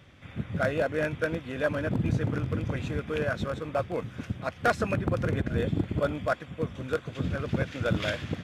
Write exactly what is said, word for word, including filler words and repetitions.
काही अभियंत्यांनी गेल्या महिन्यात तीस एप्रिलपर्यंत पैसे देतो हे आश्वासन दाखवून आत्ताच संमतीपत्र घेतले, पण पाठी कुंजर खुपसण्याचा प्रयत्न झालेला आहे.